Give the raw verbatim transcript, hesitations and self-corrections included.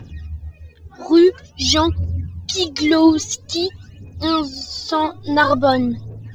Rue Jean Kiglowski, onze cents Narbonne